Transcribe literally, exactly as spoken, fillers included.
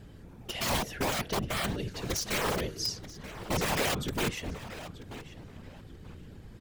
Kenneth reacted badly to the steroids. His observation.